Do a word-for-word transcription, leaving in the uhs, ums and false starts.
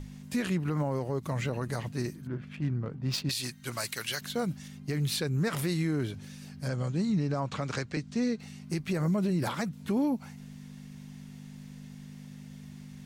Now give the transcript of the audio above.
terriblement heureux quand j'ai regardé le film This Is It de Michael Jackson. Il y a une scène merveilleuse. À un moment donné, il est là en train de répéter, et puis à un moment donné, il arrête tout.